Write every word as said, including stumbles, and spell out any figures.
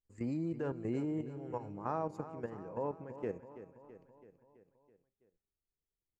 Vida mesmo, normal, só que melhor, como é que é?